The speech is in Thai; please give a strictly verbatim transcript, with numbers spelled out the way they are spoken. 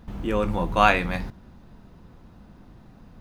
โยนหัวก้อยไหม